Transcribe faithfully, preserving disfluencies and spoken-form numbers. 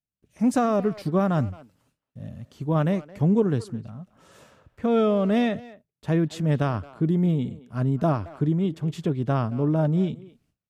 행사를 주관한 기관에 경고를 했습니다. 표현의 자유 침해다, 그림이 아니다, 그림이 정치적이다, 논란이